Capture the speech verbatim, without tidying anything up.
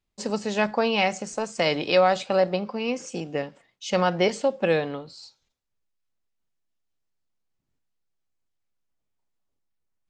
Se você já conhece essa série, eu acho que ela é bem conhecida. Chama The Sopranos.